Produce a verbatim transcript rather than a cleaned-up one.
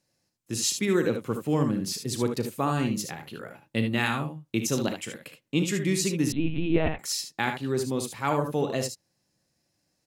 The spirit of performance is what defines Acura, and now it's electric. Introducing the Z D X, Acura's most powerful S U V.